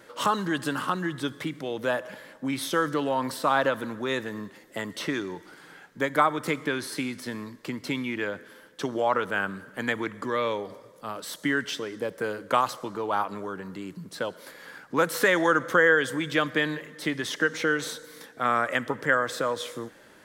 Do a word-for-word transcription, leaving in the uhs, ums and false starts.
Hundreds and hundreds of people that we served alongside of and with and, and to, that God would take those seeds and continue to, to water them, and they would grow uh, spiritually, that the gospel go out in word and deed. And so let's say a word of prayer as we jump into the scriptures uh, and prepare ourselves for